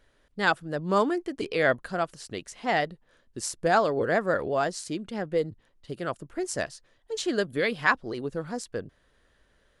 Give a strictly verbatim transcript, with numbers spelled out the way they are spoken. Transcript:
Now, from the moment that the Arab cut off the snake's head, the spell or whatever it was seemed to have been taken off the princess, and she lived very happily with her husband.